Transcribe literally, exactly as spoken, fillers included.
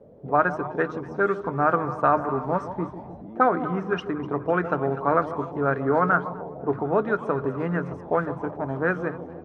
dvadeset trećem Sveruskom narodnom saboru u Moskvi, kao i izveštaj mitropolita Volokolaškog Ilariona, rukovodioca Odeljenja za spoljne crkvene veze